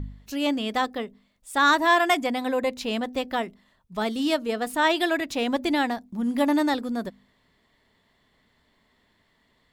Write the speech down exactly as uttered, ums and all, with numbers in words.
രാഷ്ട്രീയ നേതാക്കൾ സാധാരണ ജനങ്ങളുടെ ക്ഷേമത്തേക്കാൾ വലിയ വ്യവസായികളുടെ ക്ഷേമത്തിനാണ് മുൻഗണന നൽകുന്നത്.